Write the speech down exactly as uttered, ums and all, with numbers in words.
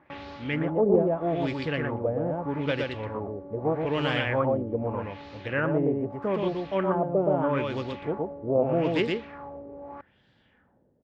menya ũrĩa ũgwĩkĩra nyũmba yaku ũrugarĩ tondũ nĩguo korwo na heho nyingĩ mũno ongerera mĩrĩngĩti tondũ ona mbara no ĩgwe ũtukũ wa ũmũthĩ